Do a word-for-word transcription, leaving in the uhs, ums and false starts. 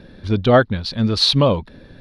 the darkness and the smoke,